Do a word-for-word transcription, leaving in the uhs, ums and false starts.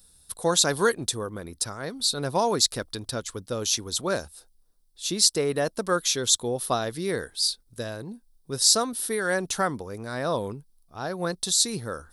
Of course, I've written to her many times, and have always kept in touch with those she was with. She stayed at the Berkshire School five years. Then, with some fear and trembling, I own, I went to see her.